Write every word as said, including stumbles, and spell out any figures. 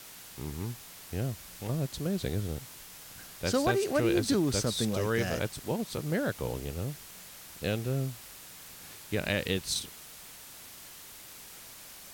Mm-hmm. Yeah. Well, that's amazing, isn't it? That's, so what do you, what do you do with something like that? That's, well, it's a miracle, you know. And, uh, yeah, it's...